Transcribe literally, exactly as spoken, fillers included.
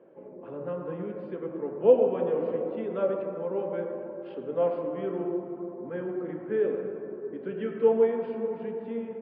Але нам даються випробовування в житті, навіть хвороби, щоб нашу віру ми укріпили. І тоді в тому іншому житті